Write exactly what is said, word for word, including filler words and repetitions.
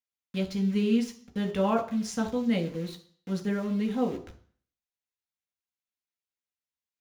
Yet in these, their dark and subtle neighbours, was their only hope.